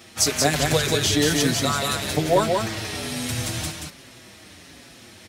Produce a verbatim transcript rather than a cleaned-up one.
Match play this year, she's nine and four.